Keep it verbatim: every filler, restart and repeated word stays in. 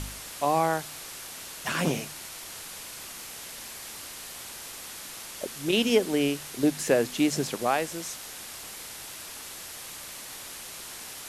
are dying. Immediately, Luke says, Jesus arises.